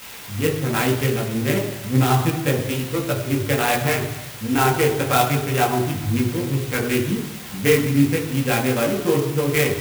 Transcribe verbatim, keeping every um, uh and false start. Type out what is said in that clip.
یہ سنائی کے نمونے مناسب تحقیق کو تکلیف کے لائق ہیں، نہ کہ اتفاقی قیاموں کی جھوٹ کو خوش کرنے کی بے دلی سے کی جانے والی کوششوں کے۔